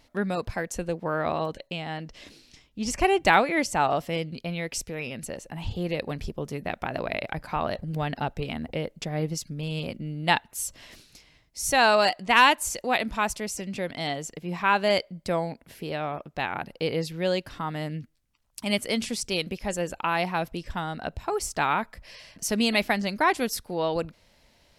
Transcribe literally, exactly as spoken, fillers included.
remote parts of the world, and you just kind of doubt yourself and, and your experiences. And I hate it when people do that, by the way. I call it one-upping. It drives me nuts. So that's what imposter syndrome is. If you have it, don't feel bad. It is really common. And it's interesting because as I have become a postdoc, so me and my friends in graduate school would